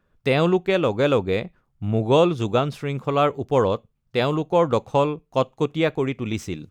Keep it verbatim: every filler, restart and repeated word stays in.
তেওঁলোকে লগে লগে মোগল যোগান শৃংখলাৰ ওপৰত তেওঁলোকৰ দখল কটকটীয়া কৰি তুলিছিল।